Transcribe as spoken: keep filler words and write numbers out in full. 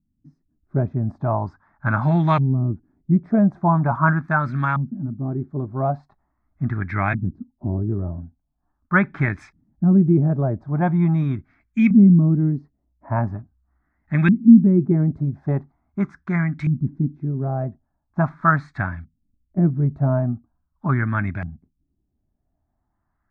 fresh installs, and a whole lot of love, you transformed one hundred thousand miles and a body full of rust into a drive that's all your own. Brake kits, L E D headlights, whatever you need, eBay Motors has it. And with eBay Guaranteed Fit, it's guaranteed to fit your ride the first time, every time, or your money back.